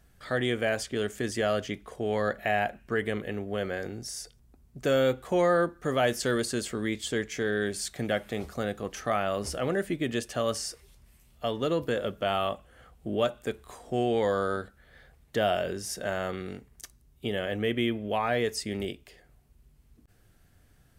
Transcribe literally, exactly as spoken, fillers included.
cardiovascular physiology core at Brigham and Women's. The core provides services for researchers conducting clinical trials. I wonder if you could just tell us a little bit about what the core does, um, you know, and maybe why it's unique.